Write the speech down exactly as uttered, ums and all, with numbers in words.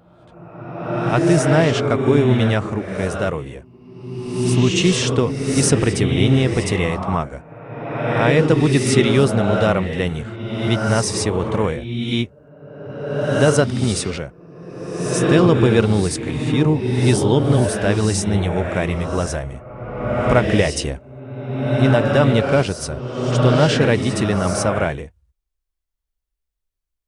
А ты знаешь, какое у меня хрупкое здоровье. Случись что, и сопротивление потеряет мага. А это будет серьезным ударом для них, ведь нас всего трое, и... Да заткнись уже. Стелла повернулась к Эльфиру и злобно уставилась на него карими глазами. Проклятие! Иногда мне кажется, что наши родители нам соврали.